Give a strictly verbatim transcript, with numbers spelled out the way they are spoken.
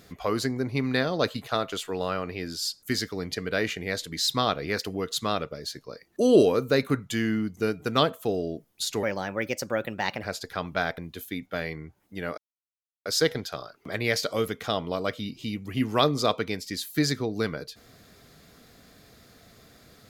imposing than him now. Like, he can't just rely on his physical intimidation. He has to be smarter. He has to work smarter, basically. Or they could do the, the Nightfall storyline where he gets a broken back and has to come back and defeat Bane, you know, a second time. And he has to overcome, like, like he, he, he runs up against his physical limit.